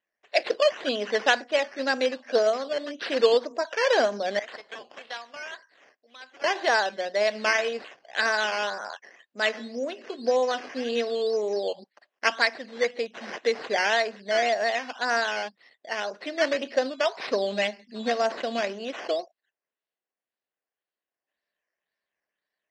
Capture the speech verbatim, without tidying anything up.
É tipo assim, você sabe que é filme americano, é mentiroso pra caramba, né? Você tem que dar uma, uma viajada, né? Mas, a, mas muito bom, assim, o, a parte dos efeitos especiais, né? A, a, o filme americano dá um show, né? Em relação a isso.